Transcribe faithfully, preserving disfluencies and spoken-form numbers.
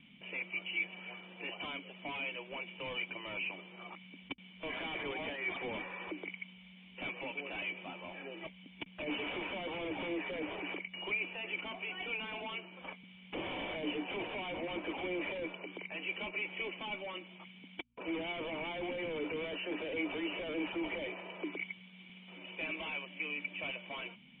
Safety Chief. It's time to fire the one-story commercial. Full copy with ten eighty-four. ten four Battalion five oh. Engine two five one to Queens Head. Queens Head, your company two nine one. Engine two five one to Queens Head. Engine company two five one. We have a highway or a direction to eight three seven two K. Stand by, we'll see what we can try to find.